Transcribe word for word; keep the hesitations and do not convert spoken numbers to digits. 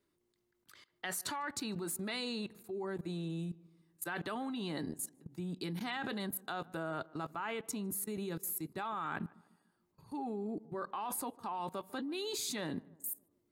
Astarte was made for the Zidonians, the inhabitants of the Leviatine city of Sidon, who were also called the Phoenicians.